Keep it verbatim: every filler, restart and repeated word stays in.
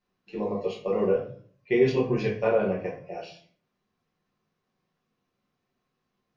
quilòmetres per hora, què és la projectada en aquest cas?